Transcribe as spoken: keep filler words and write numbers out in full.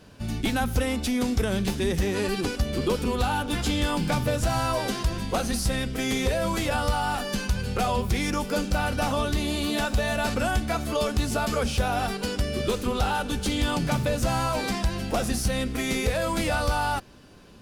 E na frente um grande terreiro, do outro lado tinha um cafezal. Quase sempre eu ia lá pra ouvir o cantar da rolinha, ver a branca flor desabrochar. Do outro lado tinha um cafezal, quase sempre eu ia lá.